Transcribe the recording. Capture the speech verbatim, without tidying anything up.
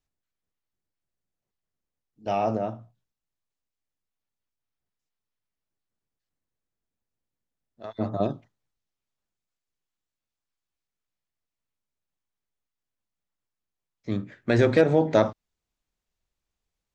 Dá, dá. Aham. Sim. Mas eu quero voltar